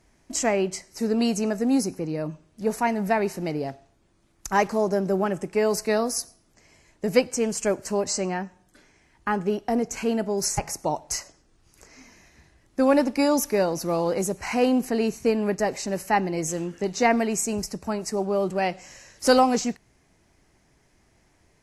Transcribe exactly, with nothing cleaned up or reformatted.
Portrayed through the medium of the music video, you'll find them very familiar. I call them the one of the girls' girls, the victim stroke torch singer, and the unattainable sex bot. The one of the girls' girls role is a painfully thin reduction of feminism that generally seems to point to a world where, so long as you